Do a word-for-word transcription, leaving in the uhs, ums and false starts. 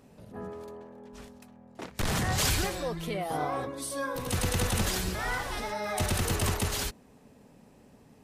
Triple kill.